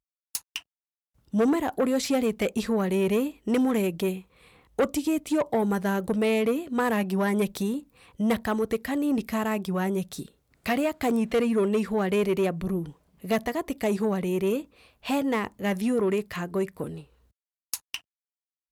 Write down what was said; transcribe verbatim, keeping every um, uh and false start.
Mũmera ũrĩa ũciarĩte ihũa rĩrĩ nĩ mũrenge. Ũtigĩtio o mathangũ merĩ ma rangi wa nyeki na kamũtĩ kanini ka rangi wa nyeki karĩa kanyitĩrĩirwo nĩ ihũa rĩrĩ rĩa blue. Gatagatĩ ka ihũa rĩrĩ hena gathiũrũrĩ ka ngoikoni.